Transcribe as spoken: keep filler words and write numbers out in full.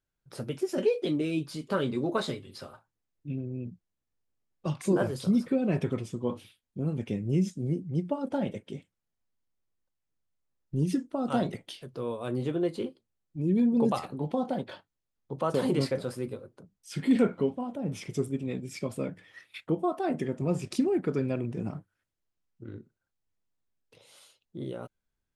さ、別にさ、れいてんれいいち単位で動かしたらいいのにさ、うん。あ、そうだ。なぜさ、気に食わないところそこ。なんだっけ にじゅう、に、にパーセント単位だっけ にじゅっパーセント 単あ、位だっけ えっと、あ、にじゅうぶんの いち?に 分のいちか。ごパーセント 単位か。ごパーセント 単位そう、でしか調整できなかった。食料ごパーセント単位でしか調整できないんで、しかもさ、ごパーセント単位とかってマジでキモいことになるんだよな。うん。いや、